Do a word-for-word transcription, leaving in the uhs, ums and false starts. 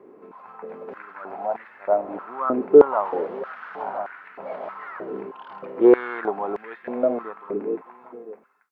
Lumba-lumba sekarang dibuang ke laut. Ye, lumba-lumba senang dia tuh.